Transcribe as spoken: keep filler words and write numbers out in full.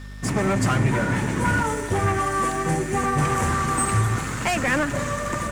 Spend enough time together. Hey, Grandma.